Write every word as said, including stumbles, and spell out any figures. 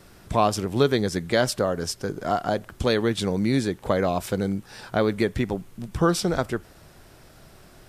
Positive Living as a guest artist. I'd play original music quite often, and I would get people, person after